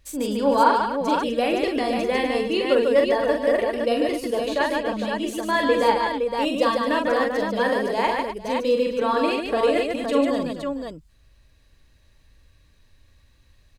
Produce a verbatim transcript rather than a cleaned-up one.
स्नेहा जे event manager ने भी बड़ी ज्यादातर इवेंट सुरक्षा दे कम्में गी संभाले दा है। एह् जानना बड़ा चंगा लगदा है जे मेरे परौने खरे हत्थी चोंगन।